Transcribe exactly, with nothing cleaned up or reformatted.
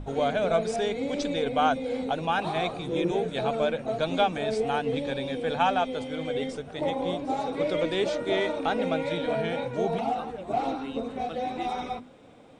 हुआ है और अब से कुछ देर बाद अनुमान है कि ये लोग यहाँ पर गंगा में स्नान भी करेंगे। फिलहाल आप तस्वीरों में देख सकते हैं कि उत्तर प्रदेश के अन्य मंत्री जो हैं वो भी